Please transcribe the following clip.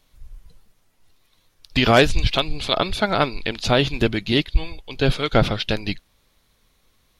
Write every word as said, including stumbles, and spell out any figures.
Die Reisen standen von Anfang an im Zeichen der Begegnung und der Völkerverständigung.